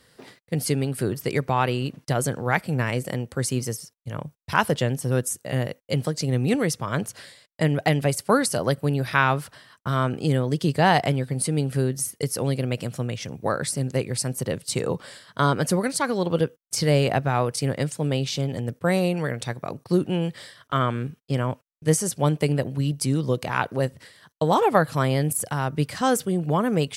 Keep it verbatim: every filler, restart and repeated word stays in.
consuming foods that your body doesn't recognize and perceives as, you know, pathogens. So it's uh, inflicting an immune response, and and vice versa. Like when you have, um, you know, leaky gut and you're consuming foods, it's only going to make inflammation worse and that you're sensitive to. Um, and so we're going to talk a little bit today about, you know, inflammation in the brain. We're going to talk about gluten. Um, you know, this is one thing that we do look at with a lot of our clients uh, because we want to make